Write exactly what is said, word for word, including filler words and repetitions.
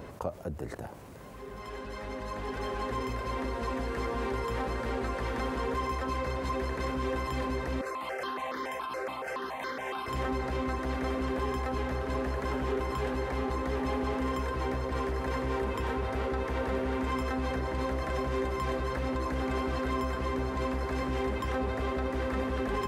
الدلتا.